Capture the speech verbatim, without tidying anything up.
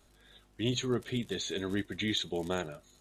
We need to repeat this in a reproducible manner.